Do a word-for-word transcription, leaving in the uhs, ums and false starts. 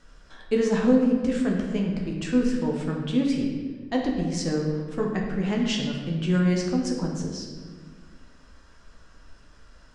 It is a wholly different thing to be truthful from duty, and to be so from apprehension of injurious consequences.